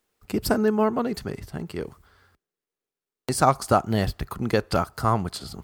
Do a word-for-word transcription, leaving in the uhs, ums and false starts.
Keep sending more money to me. Thank you. my socks dot net. They couldn't get .com, which is